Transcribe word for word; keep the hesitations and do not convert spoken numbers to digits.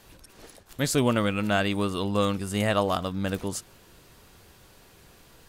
I'm actually wondering whether or not he was alone, because he had a lot of medicals.